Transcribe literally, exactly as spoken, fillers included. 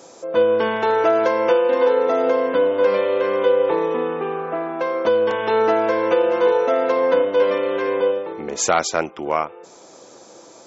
Meza santua